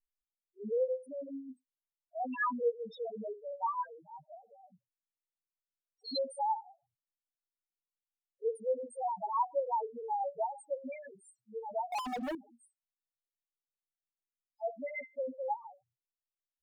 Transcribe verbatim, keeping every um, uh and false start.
Americans are not making sure that their lives are better. It's sad. It's really sad. But I feel like, you know, that's the parents. You know, that's all the parents. Our parents think it out.